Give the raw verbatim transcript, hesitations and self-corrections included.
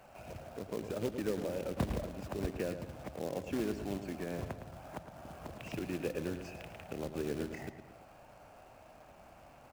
So folks, I hope you don't mind. I'm just going to get, well, I'll show you this once again. Show you the innards, the lovely innards.